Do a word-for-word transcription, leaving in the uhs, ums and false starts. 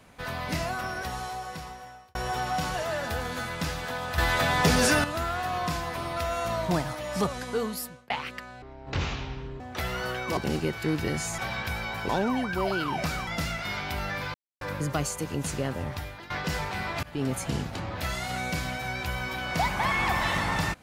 Well, look who's back. We're gonna get through this. The only way is by sticking together, being a team.